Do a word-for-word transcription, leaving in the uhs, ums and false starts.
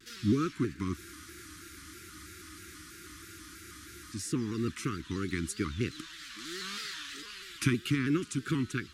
Work with both the saw on the trunk or against your hip. Take care not to contact